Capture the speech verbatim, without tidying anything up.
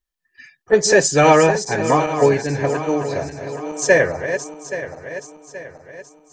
Princess Zara and Mark Poyson have a daughter, Sarah.